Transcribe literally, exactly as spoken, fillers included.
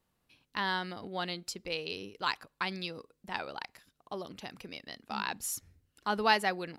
um, wanted to be like, I knew they were like a long-term commitment vibes. Mm. Otherwise I wouldn't,